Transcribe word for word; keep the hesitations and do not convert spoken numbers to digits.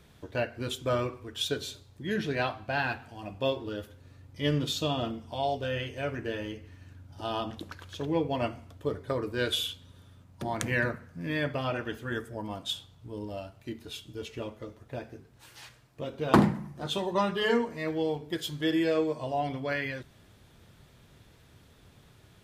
Protect this boat, which sits usually out back on a boat lift in the sun all day, every day. Um, so we'll want to put a coat of this on here eh, about every three or four months. We'll uh, keep this, this gel coat protected. But uh, that's what we're going to do, and we'll get some video along the way.